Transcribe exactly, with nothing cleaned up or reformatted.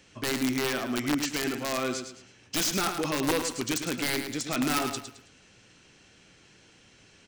baby here. I'm a huge fan of hers. Just not with her looks, but just her game, just her knowledge.